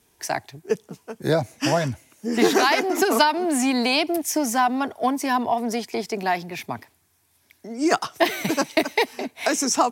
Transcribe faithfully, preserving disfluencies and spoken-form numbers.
gesagt. Ja, moin. Sie schreiben zusammen, Sie leben zusammen und Sie haben offensichtlich den gleichen Geschmack. Ja, es ist